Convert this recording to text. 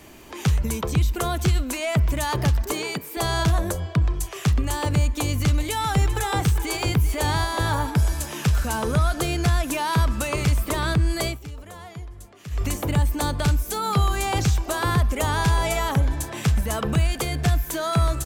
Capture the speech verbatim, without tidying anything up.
Летишь против ветра, как птица, навеки землей проститься. Холодный ноябрь, странный февраль, ты страстно танцуешь под рояль. Забыть